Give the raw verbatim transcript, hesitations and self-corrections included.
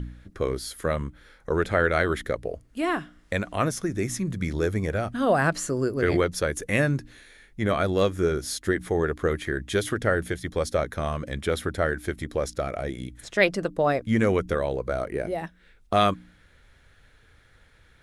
posts from a retired Irish couple. Yeah. And honestly, they seem to be living it up. Oh, absolutely. Their websites. And, you know, I love the straightforward approach here. just retired fifty plus dot com and just retired fifty plus dot I E. Straight to the point. You know what they're all about, yeah. Yeah. Um,